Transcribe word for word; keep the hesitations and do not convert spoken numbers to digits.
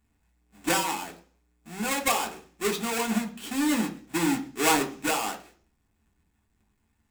God. Nobody. There's no one who can be like God.